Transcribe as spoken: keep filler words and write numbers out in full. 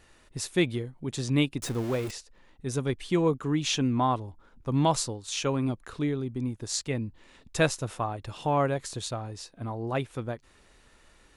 His figure, which is naked to the waist, is of a pure Grecian model. The muscles, showing up clearly beneath the skin, testify to hard exercise and a life of exercise.